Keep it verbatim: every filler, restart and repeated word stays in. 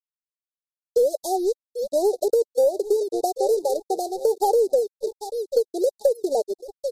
A I ଯୋଉ ଏବେ board bill ଗୁଡାକରେ ମଣିଷମାନଙ୍କୁ ହରେଇ ଦଉଛି ଦେଖିଲେ ଖୁସି ଲାଗୁଛି।